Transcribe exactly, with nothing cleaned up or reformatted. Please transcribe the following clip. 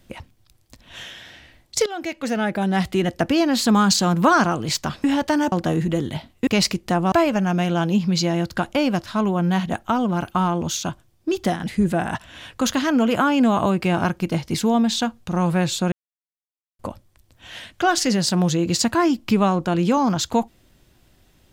Silloin Kekkosen aikaan nähtiin, että pienessä maassa on vaarallista yhä tänä valtayhdelle keskittää, vaan päivänä meillä on ihmisiä, jotka eivät halua nähdä Alvar Aallossa mitään hyvää, koska hän oli ainoa oikea arkkitehti Suomessa, professori. Klassisessa musiikissa kaikki valta oli Joonas Kokko.